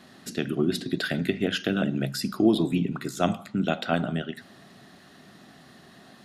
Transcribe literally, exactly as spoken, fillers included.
ist der größte Getränkehersteller in Mexiko sowie im gesamten Lateinamerika.